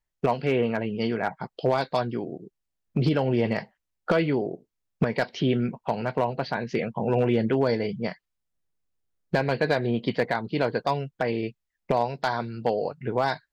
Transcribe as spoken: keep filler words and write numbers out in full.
ร้องเพลงอะไรอย่างเงี้ยอยู่แล้วครับเพราะว่าตอนอยู่ที่โรงเรียนเนี่ยก็อยู่เหมือนกับทีมของนักร้องประสานเสียงของโรงเรียนด้วยอะไรอย่างเงี้ยแล้วมันก็จะมีกิจกรรมที่เราจะต้องไปร้องตามโบสถ์หรือว่า